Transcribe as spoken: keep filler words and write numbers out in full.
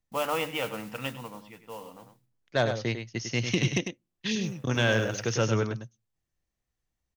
Bueno, hoy en día con internet uno consigue todo, ¿no? Claro, sí, sí, sí. Una de las cosas buenas.